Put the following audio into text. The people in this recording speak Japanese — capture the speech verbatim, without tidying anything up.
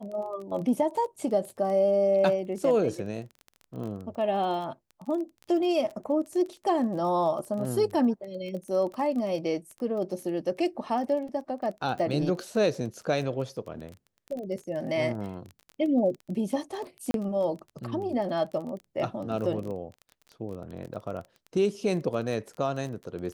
あの、ビザタッチが使あ、えるじゃそうないですですか。ね。うだん。から、本当に交通機関のそのスイうん。カみたいなやつを海外で作ろうとすると結構ハードル高かっあ、めんどたり、くさいですね。使い残しとかね。そうですようね。ん。でも、ビザタッチもうん。神だなと思って、あ、なる本当に。ほど。そうだね。だから、定期券とかね、使わないんだったら別